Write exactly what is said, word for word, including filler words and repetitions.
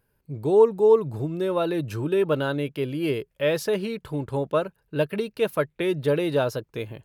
गोल गोल घूमने वाले झूले बनाने के लिए ऐसे ही ठूंठों पर लकड़ी के फट्टे जड़े जा सकते हैं।